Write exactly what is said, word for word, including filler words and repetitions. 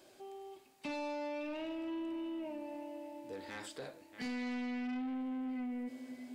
then half step.